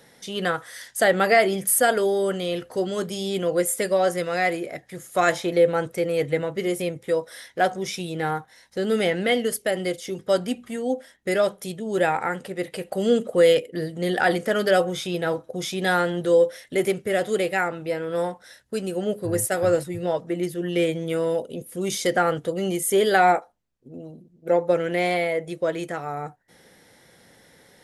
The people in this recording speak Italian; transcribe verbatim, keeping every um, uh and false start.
cucina, sai, magari il salone, il comodino, queste cose magari è più facile mantenerle, ma per esempio la cucina, secondo me è meglio spenderci un po' di più, però ti dura anche perché comunque l- nel- all'interno della cucina, cucinando, le temperature cambiano, no? Quindi comunque Eh, questa cosa sui certo. mobili, sul legno, influisce tanto, quindi se la mh, roba non è di qualità